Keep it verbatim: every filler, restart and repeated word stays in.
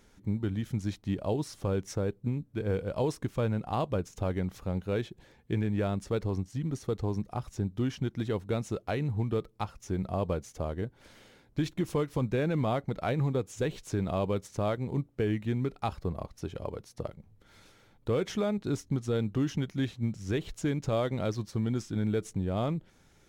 beliefen sich die Ausfallzeiten, äh, ausgefallenen Arbeitstage in Frankreich in den Jahren zweitausendsieben bis zweitausendachtzehn durchschnittlich auf ganze hundertachtzehn Arbeitstage. Dicht gefolgt von Dänemark mit hundertsechzehn Arbeitstagen und Belgien mit achtundachtzig Arbeitstagen. Deutschland ist mit seinen durchschnittlichen sechzehn Tagen, also zumindest in den letzten Jahren,